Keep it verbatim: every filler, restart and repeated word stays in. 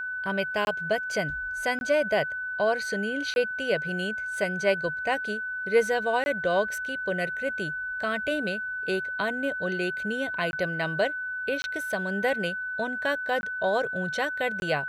अमिताभ बच्चन, संजय दत्त और सुनील शेट्टी अभिनीत संजय गुप्ता की 'रिज़र्वायर डॉग्स' की पुनर्कृति 'कांटे' में एक अन्य उल्लेखनीय आइटम नंबर 'इश्क समुंदर' ने उनका कद और ऊंचा कर दिया।